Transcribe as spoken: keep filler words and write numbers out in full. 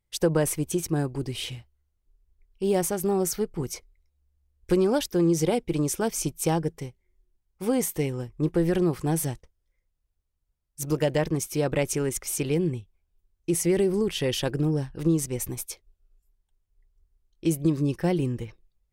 чтобы осветить моё будущее. И я осознала свой путь. Поняла, что не зря перенесла все тяготы, выстояла, не повернув назад. С благодарностью я обратилась к Вселенной и с верой в лучшее шагнула в неизвестность. Из дневника Линды.